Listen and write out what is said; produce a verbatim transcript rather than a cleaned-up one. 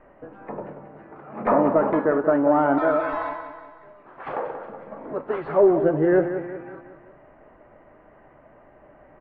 As long as I keep everything lined up with these holes in here.